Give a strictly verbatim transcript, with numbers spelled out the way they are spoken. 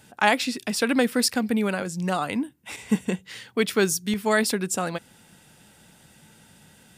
I actually, I started my first company when I was nine, which was before I started selling my